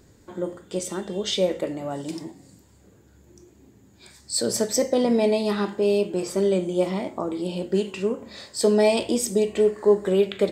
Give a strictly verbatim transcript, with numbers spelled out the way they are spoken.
आप लोग के साथ वो शेयर करने वाली हूँ। सो so, सबसे पहले मैंने यहाँ पे बेसन ले लिया है और ये है बीट रूट। सो so, मैं इस बीट रूट को ग्रेट कर